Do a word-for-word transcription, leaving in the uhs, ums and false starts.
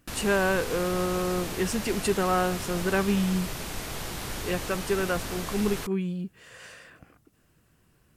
že uh, jestli ti učitelé se zdraví, jak tam ti lidé spolu komunikují,